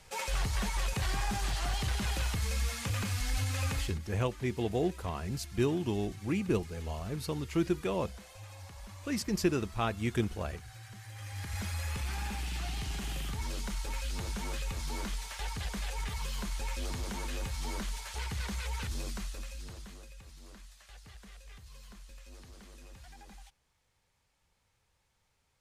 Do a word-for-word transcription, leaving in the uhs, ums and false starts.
To help people of all kinds build or rebuild their lives on the truth of God. Please consider the part you can play.